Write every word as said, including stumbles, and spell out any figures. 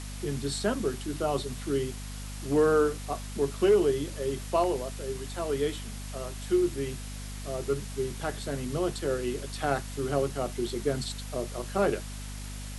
in December two thousand three were uh, were clearly a follow-up, a retaliation uh, to the, uh, the the Pakistani military attack through helicopters against uh, Al-Qaeda.